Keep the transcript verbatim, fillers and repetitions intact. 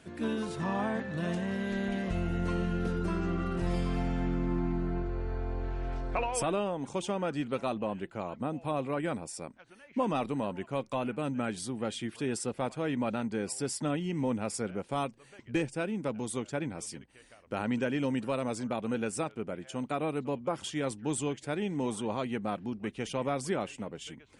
America's Heartland. سلام، خوش آمدید به قلب آمریکا. من پال رایان هستم. ما مردم آمریکا غالباً مجذوب و شیفته صفت‌هایی مانند استثنایی، منحصر به فرد، بهترین و بزرگترین هستیم. به همین دلیل امیدوارم از این برنامه لذت ببرید، چون قراره با بخشی از بزرگترین موضوعهای مربوط به کشاورزی آشنا بشیم.